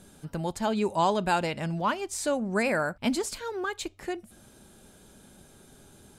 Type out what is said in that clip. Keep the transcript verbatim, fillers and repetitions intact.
And we'll tell you all about it and why it's so rare and just how much it could